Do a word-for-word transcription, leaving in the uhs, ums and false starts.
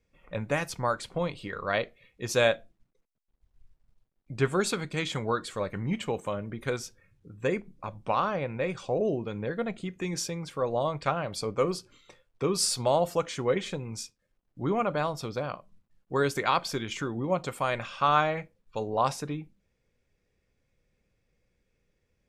And that's Mark's point here, right? Is that diversification works for like a mutual fund because they buy and they hold and they're going to keep these things for a long time. So those those small fluctuations, we want to balance those out. Whereas the opposite is true. We want to find high velocity